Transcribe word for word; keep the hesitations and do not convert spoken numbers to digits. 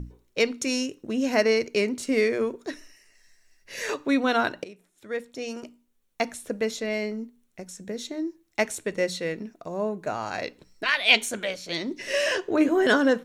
empty, we headed into, we went on a thrifting exhibition, exhibition, expedition. Oh God, not exhibition. We went on a